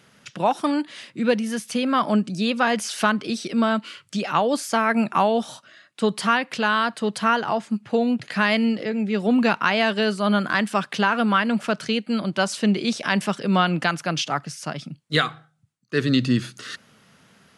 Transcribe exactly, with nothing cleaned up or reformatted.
gesprochen über dieses Thema und jeweils fand ich immer die Aussagen auch total klar, total auf den Punkt, kein irgendwie Rumgeeiere, sondern einfach klare Meinung vertreten und das finde ich einfach immer ein ganz, ganz starkes Zeichen. Ja, definitiv.